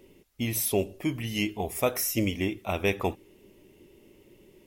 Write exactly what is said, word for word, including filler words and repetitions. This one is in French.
Ils sont publiés en fac-similé avec en